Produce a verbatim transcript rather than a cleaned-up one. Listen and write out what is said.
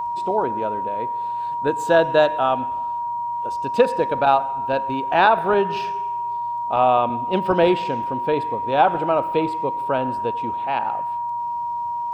story the other day that said that um, a statistic about that the average um, information from Facebook, the average amount of Facebook friends that you have